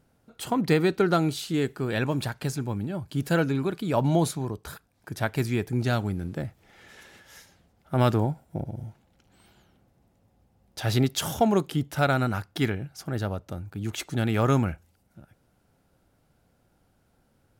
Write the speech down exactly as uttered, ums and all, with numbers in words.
처음 데뷔했던 당시에 그 앨범 자켓을 보면요. 기타를 들고 이렇게 옆모습으로 탁 그 자켓 위에 등장하고 있는데 아마도 어, 자신이 처음으로 기타라는 악기를 손에 잡았던 그 육십구 년의 여름을